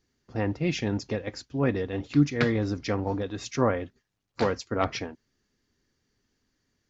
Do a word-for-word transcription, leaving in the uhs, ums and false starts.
Plantations get exploited and huge areas of jungle get destroyed for its production.